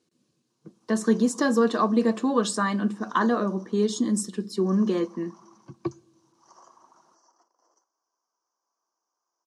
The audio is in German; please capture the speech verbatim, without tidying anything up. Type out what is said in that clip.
Das Register sollte obligatorisch sein und für alle europäischen Institutionen gelten.